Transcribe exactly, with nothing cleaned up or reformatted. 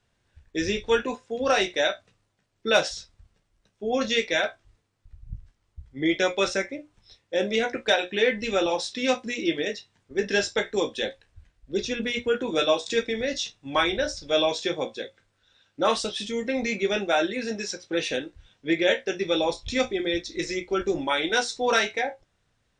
is equal to four i cap plus four j cap meter per second, and we have to calculate the velocity of the image with respect to object, which will be equal to velocity of image minus velocity of object. Now substituting the given values in this expression, we get that the velocity of image is equal to minus four i cap